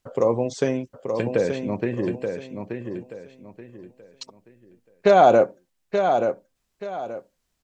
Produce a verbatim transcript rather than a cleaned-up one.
Aprovam sem, aprovam sem teste, sem, não tem jeito, teste, não tem jeito, teste, não tem jeito, teste, não tem jeito. Cara, cara, cara.